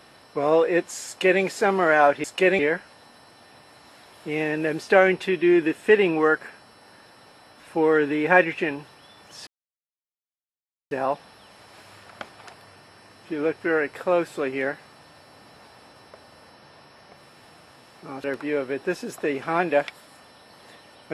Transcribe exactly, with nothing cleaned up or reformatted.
Well, it's getting summer out. It's getting here. And I'm starting to do the fitting work for the hydrogen cell. If you look very closely here, I'll show a view of it. This is the Honda